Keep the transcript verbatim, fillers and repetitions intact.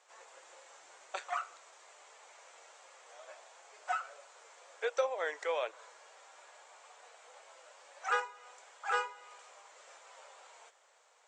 Hit the horn, go on.